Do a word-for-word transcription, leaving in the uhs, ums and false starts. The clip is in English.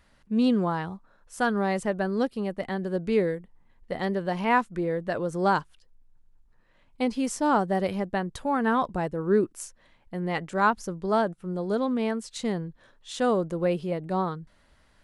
Meanwhile, Sunrise had been looking at the end of the beard, the end of the half-beard that was left. And he saw that it had been torn out by the roots, and that drops of blood from the little man's chin showed the way he had gone.